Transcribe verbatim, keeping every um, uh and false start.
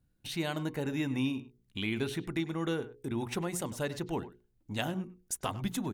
ഷിയാണെന്ന് കരുതിയ നീ ലീഡർഷിപ്പ് ടീമിനോട് രൂക്ഷമായി സംസാരിച്ചപ്പോൾ ഞാൻ സ്തംഭിച്ചുപോയി.